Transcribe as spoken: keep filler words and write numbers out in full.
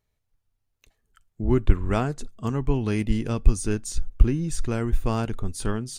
Would the Right Honourable Lady opposite please clarify the concerns?